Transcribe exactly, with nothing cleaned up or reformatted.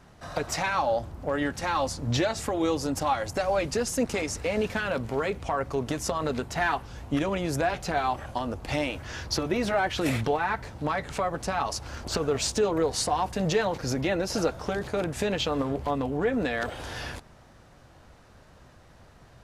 a towel or your towels just for wheels and tires. That way, just in case any kind of brake particle gets onto the towel, you don't want to use that towel on the paint. So these are actually black microfiber towels. So they're still real soft and gentle because, again, this is a clear-coated finish on the, on the rim there.